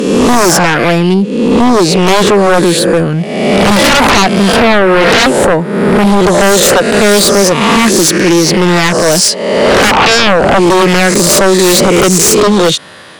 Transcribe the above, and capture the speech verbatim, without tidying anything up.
He was not Raimi. He was Major Witherspoon. And Talcott and Carol were doubtful when he divulged that Paris wasn't half as pretty as Minneapolis. Not all of the American soldiers had been distinguished.